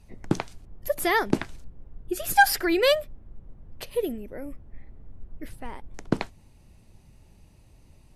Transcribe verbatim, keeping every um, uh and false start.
What's that sound? Is he still screaming? You're kidding me, bro. You're fat.